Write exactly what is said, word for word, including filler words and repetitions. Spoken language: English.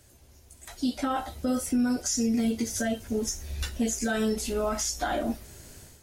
He taught both monks and lay disciples his Lions Roar style.